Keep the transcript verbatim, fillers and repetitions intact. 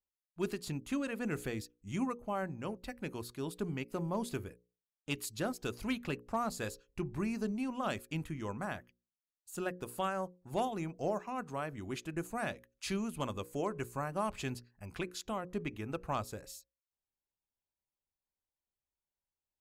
With its intuitive interface, you require no technical skills to make the most of it. It's just a three-click process to breathe a new life into your Mac. Select the file, volume, or hard drive you wish to defrag. Choose one of the four defrag options and click Start to begin the process.